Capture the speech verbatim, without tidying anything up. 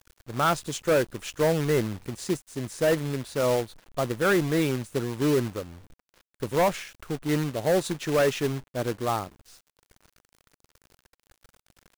The master stroke of strong men consists in saving themselves by the very means that have ruined them. Gavroche took in the whole situation at a glance.